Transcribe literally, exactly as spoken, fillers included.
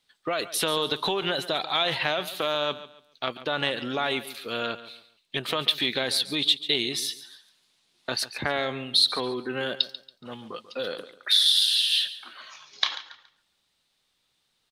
Right, so the coordinates that I have, uh, I've done it live uh, in front of you guys, which is ASCAM's coordinate number X.